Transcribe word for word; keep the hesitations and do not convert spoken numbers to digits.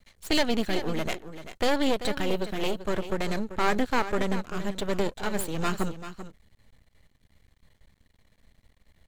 சில விதிகள் உள்ளன. தேவையற்ற கழிவுகளை பொறுப்புடனும் பாதுகாப்புடனும் அகற்றுவது அவசியமாகும்.